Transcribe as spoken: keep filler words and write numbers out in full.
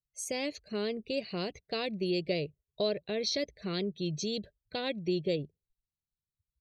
सैफ खान के हाथ काट दिए गए और अरशद खान की जीभ काट दी गई।